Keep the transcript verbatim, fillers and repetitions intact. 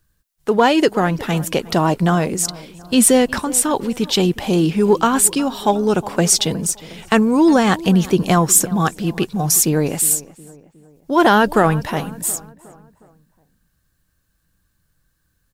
The way that growing pains get diagnosed is a consult with your G P who will ask you a whole lot of questions and rule out anything else that might be a bit more serious. What are growing pains?